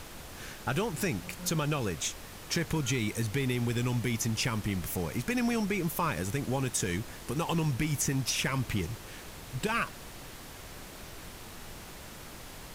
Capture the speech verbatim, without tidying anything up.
I don't think, to my knowledge, Triple G has been in with an unbeaten champion before. He's been in with unbeaten fighters, I think one or two, but not an unbeaten champion. That